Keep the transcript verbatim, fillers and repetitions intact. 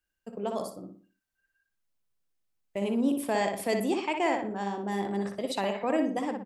كلها اصلا. فاهمني؟ ف... فدي حاجه ما ما, ما نختلفش عليها. حوار الذهب